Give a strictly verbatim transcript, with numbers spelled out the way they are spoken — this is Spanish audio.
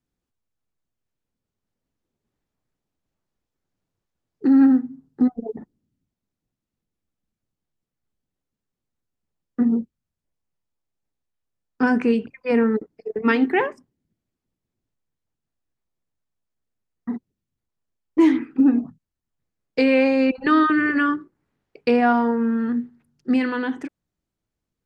Ujú, ujú, ujú. Ok, ¿qué vieron? ¿Minecraft? Eh, no, no, no. Eh, um, mi hermanastro